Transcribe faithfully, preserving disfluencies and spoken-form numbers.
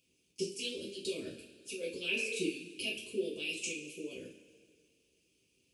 To feel in the dark through a glass tube kept cool by a stream of water.